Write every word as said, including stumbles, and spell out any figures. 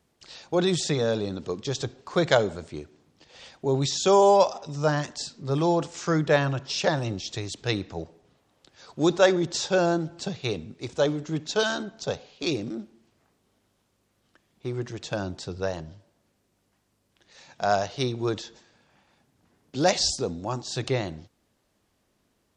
What do you see early in the book? Just a quick overview. Well, we saw that the Lord threw down a challenge to his people. Would they return to him? If they would return to him, he would return to them. Uh, he would bless them once again.